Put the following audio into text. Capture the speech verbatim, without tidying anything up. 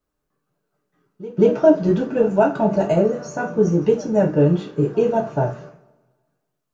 L'épreuve de double voit quant à elle s'imposer Bettina Bunch et Eva Pfaff.